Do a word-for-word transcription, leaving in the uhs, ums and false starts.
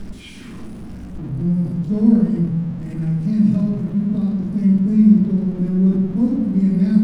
story, and I can't help but think about the same thing. So there was supposed to be an